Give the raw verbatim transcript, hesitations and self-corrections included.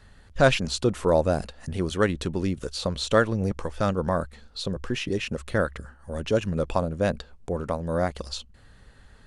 Passion stood for all that, and he was ready to believe that some startlingly profound remark, some appreciation of character, or a judgment upon an event, bordered on the miraculous.